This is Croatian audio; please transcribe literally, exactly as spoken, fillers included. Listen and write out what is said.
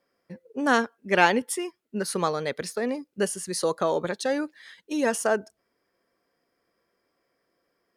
na granici, da su malo nepristojni, da se s visoka obraćaju i ja sad